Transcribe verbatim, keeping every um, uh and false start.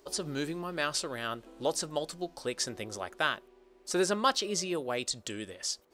lots of moving my mouse around, lots of multiple clicks and things like that. So there's a much easier way to do this.